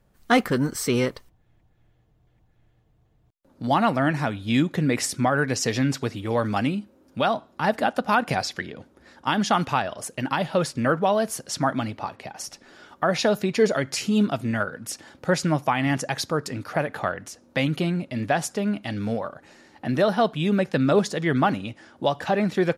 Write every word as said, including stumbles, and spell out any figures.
I couldn't see it. Want to learn how you can make smarter decisions with your money? Well, I've got the podcast for you. I'm Sean Pyles, and I host NerdWallet's Smart Money Podcast. Our show features our team of nerds, personal finance experts in credit cards, banking, investing, and more. And they'll help you make the most of your money while cutting through the